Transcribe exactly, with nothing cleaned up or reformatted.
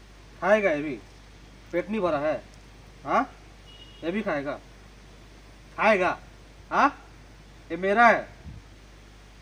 खाएगा ये भी? पेट नहीं भरा है? हाँ, ये भी खाएगा? खाएगा? हाँ, ये मेरा है।